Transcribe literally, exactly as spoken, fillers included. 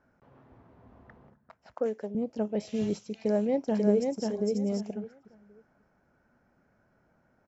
сколько метров в восьмидесяти километрах двести сантиметров